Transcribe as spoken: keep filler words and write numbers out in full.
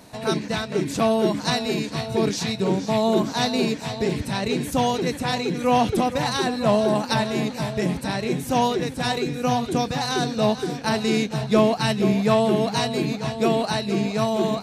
همدم شاه علی خورشید و ماه علی بهترین ساده ترین راه تا به الله علی بهترین ساده ترین راه تا به الله علی یا علی یا علی یا علی یا